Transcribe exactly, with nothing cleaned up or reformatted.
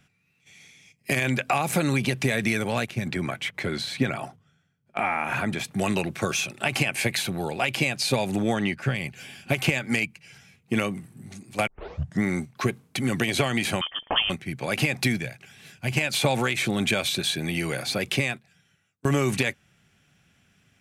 And often we get the idea that, well, I can't do much because, you know, uh, I'm just one little person. I can't fix the world. I can't solve the war in Ukraine. I can't make, you know, Vladimir quit, you know, bring his armies home on people. I can't do that. I can't solve racial injustice in the U S. I can't remove debt